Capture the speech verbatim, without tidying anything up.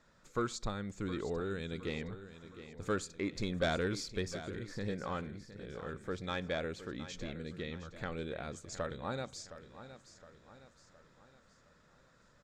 first time through the order in a game, the first eighteen batters basically, and on or first nine batters for each team in a game are counted as the starting lineups.